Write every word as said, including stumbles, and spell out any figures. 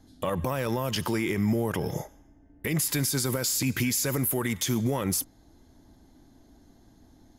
are biologically immortal. Instances of S C P seven forty-two dash one